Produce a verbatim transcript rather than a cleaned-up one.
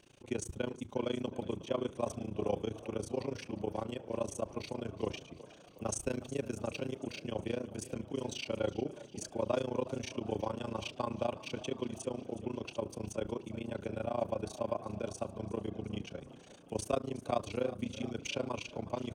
orkiestrę i kolejno pododdziały klas mundurowych, które złożą ślubowanie oraz zaproszonych gości. Następnie wyznaczeni uczniowie występują z szeregu i składają rotę ślubowania na sztandar trzeciego Liceum Ogólnokształcącego imienia generała Władysława Andersa w Dąbrowie Górniczej. W ostatnim kadrze widzimy przemarsz kompanii